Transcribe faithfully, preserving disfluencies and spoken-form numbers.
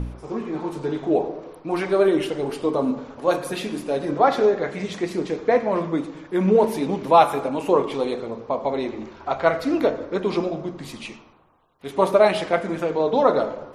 Сотрудники находятся далеко. Мы уже говорили, что, что там власть беззащитности один-два человека, физическая сила человек пять может быть, эмоции, ну двадцать, там, ну сорок человек по, по времени. А картинка, это уже могут быть тысячи. То есть просто раньше картинка была дорого,